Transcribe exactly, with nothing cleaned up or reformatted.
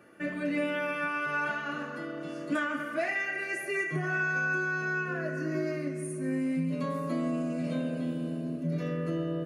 Mergulhar na felicidade sem fim.